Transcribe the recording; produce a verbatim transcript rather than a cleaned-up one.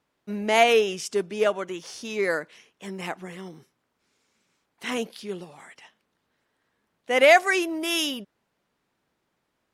amazed to be able to hear in that realm. Thank you, Lord, that every need